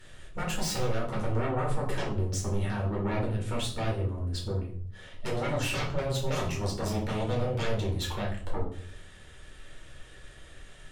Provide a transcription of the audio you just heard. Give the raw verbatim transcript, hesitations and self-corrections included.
Much was set up by the more wonderful countenance than he had when Robin had first spied him on this morning, and little Shotwell's Mudge was busy bathing and bandaging his cracked poll.